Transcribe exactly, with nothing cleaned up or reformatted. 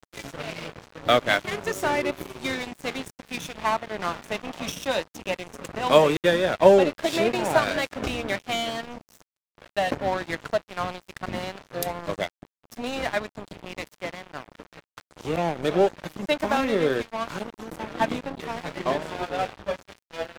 Okay. You can't decide if you're in cities if you should have it or not. Because I think you should to get into the building. Oh yeah, yeah. Oh, but it could yeah. maybe something that could be in your hand, that or you're clipping on as you come in. Or okay. To me, I would think you need it to get in though. Yeah, maybe. Well, think about it if you want. Have you been trying? Oh.